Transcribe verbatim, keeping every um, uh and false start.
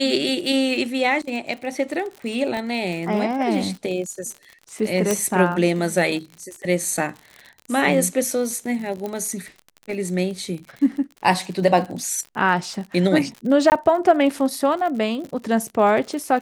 E, e, e viagem é para ser tranquila, né? Não é pra É, gente ter esses, se esses estressar. problemas aí, se estressar. Mas as Sim. pessoas, né? Algumas, infelizmente, acham que tudo é bagunça. Acha. E não No, é. no Japão também funciona bem o transporte, só